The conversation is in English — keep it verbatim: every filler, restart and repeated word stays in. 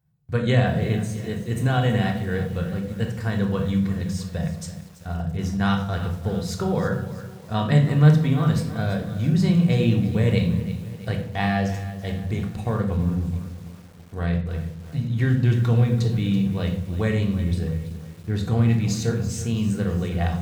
But yeah, it's it, it's not inaccurate, but like that's kind of what you can expect. Uh, is not like a full score. Um, and, and let's be honest, uh, using a wedding like as a big part of a movie, right? Like you're there's going to be like wedding music. There's going to be certain scenes that are laid out.